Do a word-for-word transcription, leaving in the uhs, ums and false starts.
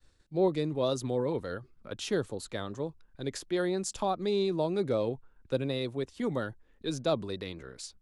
Morgan was, moreover, a cheerful scoundrel, and experience taught me long ago that a knave with humor is doubly dangerous.